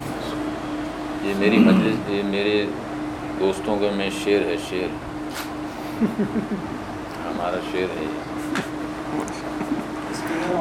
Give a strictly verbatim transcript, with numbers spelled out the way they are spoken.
ये मेरी मजलिस, ये मेरे दोस्तों का में शेर है, शेर हमारा शेर है ये।